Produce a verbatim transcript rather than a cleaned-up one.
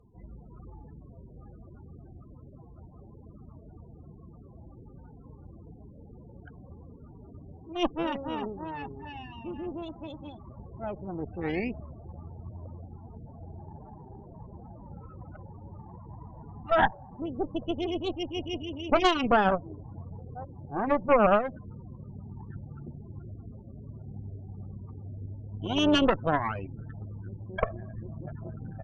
That's number three. Come on, Bo. Number four. And number five.